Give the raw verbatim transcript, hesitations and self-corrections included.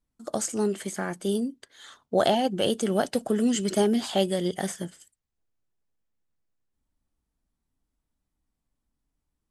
اصلا في ساعتين وقاعد بقية الوقت كله مش بتعمل حاجة للأسف.